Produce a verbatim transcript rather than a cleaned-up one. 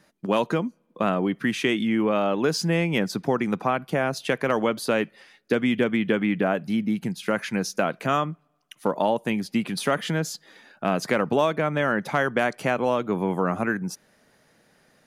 welcome. Uh, we appreciate you uh, listening and supporting the podcast. Check out our website, w w w dot the deconstructionist dot com, for all things deconstructionists. Uh, it's got our blog on there, our entire back catalog of over one hundred